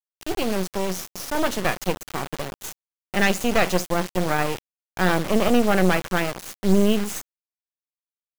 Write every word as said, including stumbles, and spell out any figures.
achieving those goals, so much of that takes confidence. And I see that just left and right. Um, and any one of my clients needs